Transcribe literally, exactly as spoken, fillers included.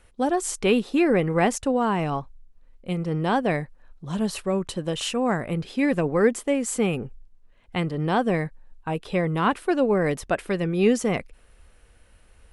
"Let us stay here and rest a while." And another, "Let us row to the shore and hear the words they sing." And another, "I care not for the words, but for the music."